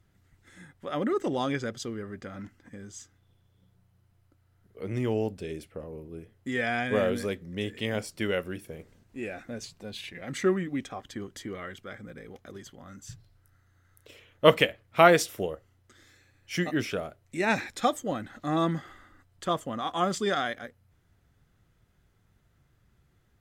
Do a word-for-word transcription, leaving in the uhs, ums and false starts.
I wonder what the longest episode we've ever done is. In the old days, probably. Yeah. Where I was like making us do everything. Yeah, that's that's true. I'm sure we, we topped two two hours back in the day, at least once. Okay, highest floor. Shoot uh, your shot. Yeah, tough one. Um, tough one. Honestly, I, I